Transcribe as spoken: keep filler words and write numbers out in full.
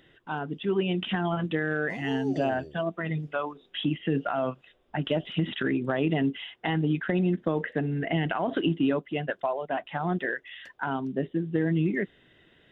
uh, the Julian calendar oh. and uh, celebrating those pieces of, I guess, history, right? And and the Ukrainian folks and, and also Ethiopian that follow that calendar, um, this is their New Year's.